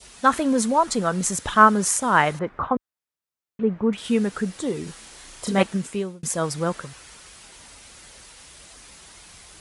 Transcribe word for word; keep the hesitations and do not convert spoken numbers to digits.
Nothing was wanting on Missus Palmer's side that constantly good humour could do to make them feel themselves welcome.